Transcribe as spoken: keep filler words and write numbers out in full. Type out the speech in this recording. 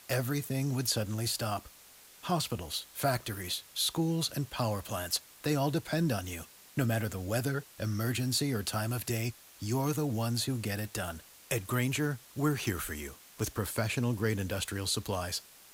everything would suddenly stop. Hospitals, factories, schools, and power plants, they all depend on you. No matter the weather, emergency, or time of day, you're the ones who get it done. At Grainger, we're here for you with professional-grade industrial supplies.